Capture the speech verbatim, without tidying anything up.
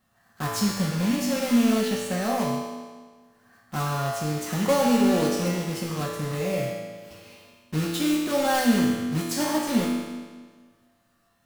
아침부터 너무 설레네요 하셨어요. 아, 지금 장거리로 지내고 계신 것 같은데 일주일 동안 미처 하지 못